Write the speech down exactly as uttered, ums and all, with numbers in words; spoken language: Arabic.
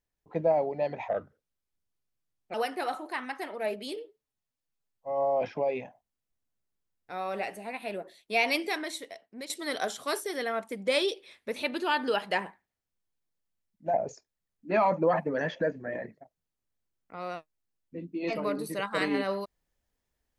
وكده ونعمل حاجة. هو انت واخوك عامه قريبين؟ اه شوية. اه لا دي حاجه حلوه، يعني انت مش مش من الاشخاص اللي لما بتتضايق بتحب تقعد لوحدها. لا أصل ليه اقعد لوحدي ملهاش لازمة يعني. اه. انت ايه طيب، برضو انت الصراحه انا تختاري ايه؟ لو